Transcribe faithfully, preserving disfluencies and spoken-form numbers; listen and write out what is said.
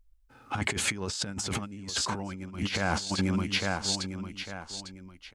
I could feel a sense of unease growing in my chest, in my chest, in my chest, in my chest.